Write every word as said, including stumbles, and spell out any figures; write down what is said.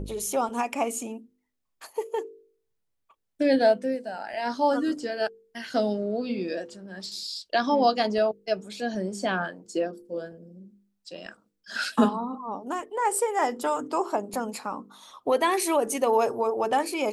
只希望他开心。对的，对的，然后就觉得很无语，真的是。然后我感觉我也不是很想结婚，这样。哦，那那现在就都很正常。我当时我记得我我我当时也